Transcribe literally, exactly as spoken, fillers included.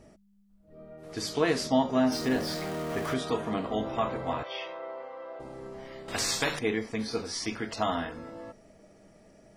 Display a small glass disc, the crystal from an old pocket watch. A spectator thinks of a secret time.